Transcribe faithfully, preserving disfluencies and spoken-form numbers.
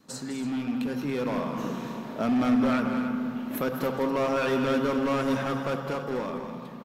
تسليما كثيرا. أما بعد، فاتقوا الله عباد الله حق التقوى،